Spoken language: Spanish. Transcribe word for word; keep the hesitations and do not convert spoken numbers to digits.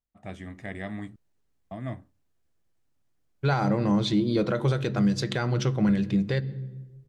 adaptación quedaría muy... ¿O no? Claro, no, sí. Y otra cosa que también se queda mucho como en el tintero